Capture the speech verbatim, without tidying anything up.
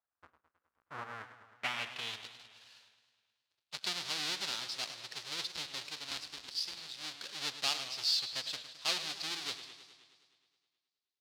bad game. I don't know how you're going to answer that one, because most people give an answer, but it seems you've got, your balance is so perfect. How do you deal with